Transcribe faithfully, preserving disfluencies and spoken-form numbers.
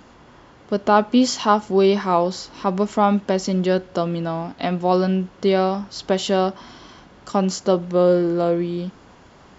Pertapis Halfway House HarbourFront Passenger Terminal and Volunteer Special Constabulary